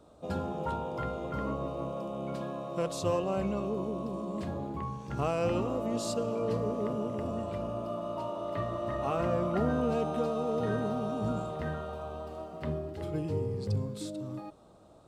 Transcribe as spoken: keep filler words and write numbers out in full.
That's all I know. I love you so. I won't let go. Please don't stop.